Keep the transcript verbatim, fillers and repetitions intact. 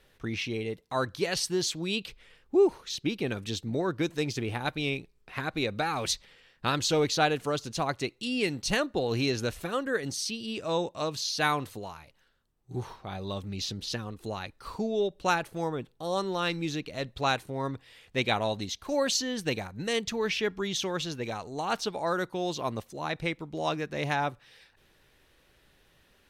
Appreciate it. Our guest this week, whew, speaking of just more good things to be happy, happy about, I'm so excited for us to talk to Ian Temple. He is the founder and C E O of Soundfly. Ooh, I love me some Soundfly. Cool platform, an online music ed platform. They got all these courses. They got mentorship resources. They got lots of articles on the Flypaper blog that they have.